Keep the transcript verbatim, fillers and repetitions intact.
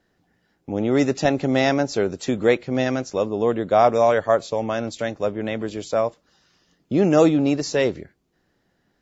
When you read the Ten Commandments or the two great commandments, love the Lord your God with all your heart, soul, mind, and strength, love your neighbors yourself, you know you need a Savior.